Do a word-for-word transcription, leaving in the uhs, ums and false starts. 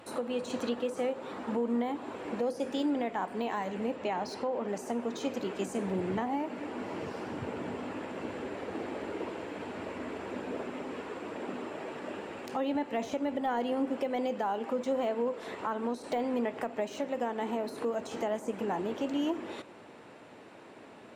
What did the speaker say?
इसको भी अच्छी तरीके से भूनना है। दो से तीन मिनट आपने ऑयल में प्याज को और लहसुन को अच्छी तरीके से भूनना है। और ये मैं प्रेशर में बना रही हूँ क्योंकि मैंने दाल को जो है वो आलमोस्ट टेन मिनट का प्रेशर लगाना है उसको अच्छी तरह से गलाने के लिए।